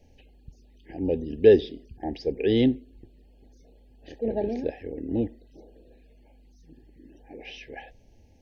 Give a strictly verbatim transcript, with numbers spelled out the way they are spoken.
محمد الباجي عام سبعين. شكون غني؟ السلاحي والموت. معرفتش واحد.